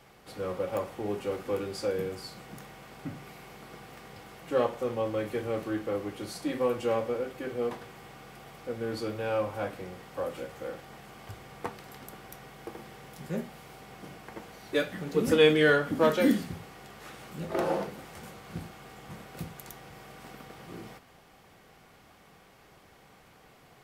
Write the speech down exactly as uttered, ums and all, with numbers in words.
to know about how cool Jug Bud and Say is. Drop them on my GitHub repo, which is steveonjava at GitHub, and there's a now hacking project there. Okay. Yep. Continue. What's the name of your project? Yep.